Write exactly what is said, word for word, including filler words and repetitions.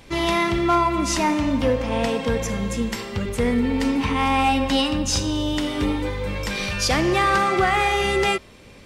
年梦想有太多憧憬，我怎还年轻？想要为